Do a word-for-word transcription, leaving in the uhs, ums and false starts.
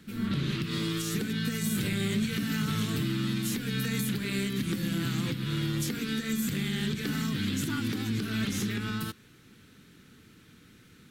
Truth is in you, truth is with you, truth is in you, stop the show.